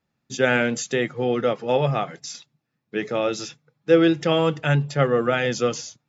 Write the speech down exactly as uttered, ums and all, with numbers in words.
giants take hold of our hearts because they will taunt and terrorize us